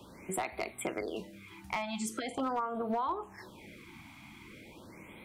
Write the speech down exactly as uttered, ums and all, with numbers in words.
exact activity. And you just place them along the wall.